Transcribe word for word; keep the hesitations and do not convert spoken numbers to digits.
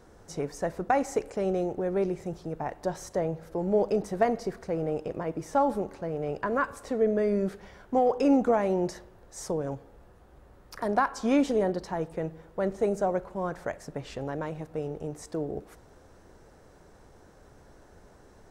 So for basic cleaning, we're really thinking about dusting. For more interventive cleaning, it may be solvent cleaning, and that's to remove more ingrained soil. And that's usually undertaken when things are required for exhibition. They may have been in store.